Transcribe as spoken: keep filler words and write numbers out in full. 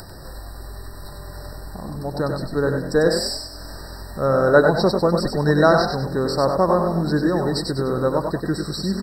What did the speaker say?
On va monter un petit peu la vitesse. Euh, la grande chose, le problème, c'est qu'on est lâche, donc euh, ça va pas vraiment nous aider, on risque d'avoir quelques soucis.